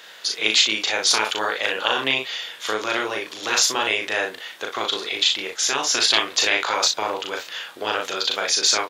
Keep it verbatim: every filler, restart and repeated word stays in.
H D ten software and an Omni for literally less money than the Pro Tools H D Excel system today costs bundled with one of those devices. So